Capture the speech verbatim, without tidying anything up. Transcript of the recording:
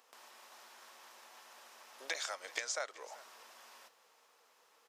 Déjame pensarlo.